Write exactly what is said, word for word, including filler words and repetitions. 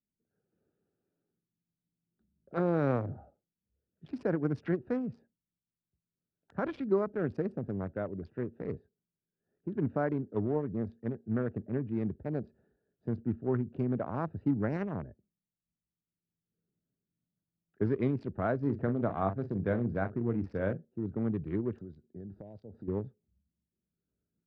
Uh, she said it with a straight face. How does she go up there and say something like that with a straight face? He's been fighting a war against American energy independence since before he came into office. He ran on it. Is it any surprise that he's come into office and done exactly what he said he was going to do, which was end fossil fuels?